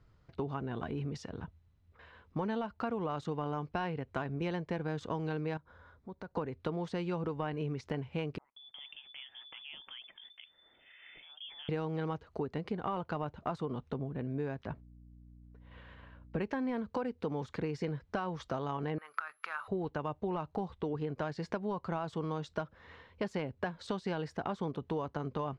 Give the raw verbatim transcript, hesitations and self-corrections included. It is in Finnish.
tuhannella ihmisellä. Monella kadulla asuvalla on päihde- tai mielenterveysongelmia, mutta kodittomuus ei johdu vain ihmisten henkilöongelmat kuitenkin alkavat asunnottomuuden myötä. Britannian kodittomuuskriisin taustalla on ennen kaikkea huutava pula kohtuuhintaisista vuokra-asunnoista ja se, että sosiaalista asuntotuotantoa